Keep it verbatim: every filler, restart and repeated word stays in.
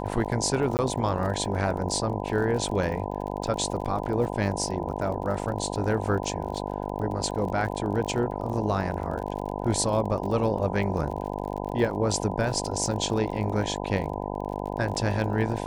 if we consider those monarchs who have in some curious way touched the popular fancy without reference to their virtues, we must go back to Richard of the Lionheart, who saw but little of England, yet was the best essentially English king, and to Henry the